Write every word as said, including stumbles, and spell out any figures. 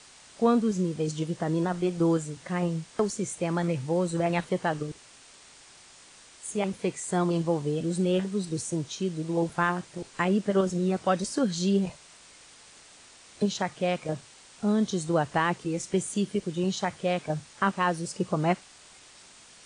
Quando os níveis de vitamina B doze caem, o sistema nervoso é afetado. Se a infecção envolver os nervos do sentido do olfato, a hiperosmia pode surgir. Enxaqueca. Antes do ataque específico de enxaqueca, há casos que começam